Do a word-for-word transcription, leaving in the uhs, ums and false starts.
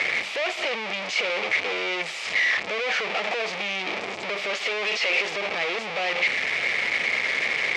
First thing we check is the washroom. Of course, we the first thing we check is the price, but